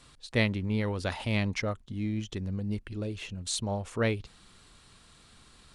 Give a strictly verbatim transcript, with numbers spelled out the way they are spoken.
Standing near was a hand truck used in the manipulation of small freight.